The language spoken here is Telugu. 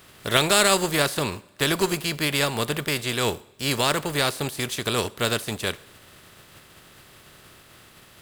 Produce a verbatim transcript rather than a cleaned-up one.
రంగారావు వ్యాసం తెలుగు వికీపీడియా మొదటి పేజీలో ఈ వారపు వ్యాసం శీర్షికలో ప్రదర్శించారు.